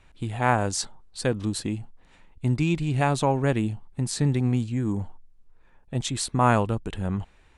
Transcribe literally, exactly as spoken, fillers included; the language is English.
"He has," said Lucy. "Indeed he has already, in sending me you." And she smiled up at him.